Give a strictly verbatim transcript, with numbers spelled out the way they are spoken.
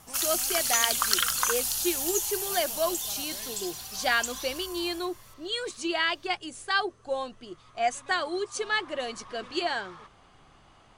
Sociedade. Este último levou o título. Já no feminino, Ninhos de Águia e Salcomp, esta última grande campeã.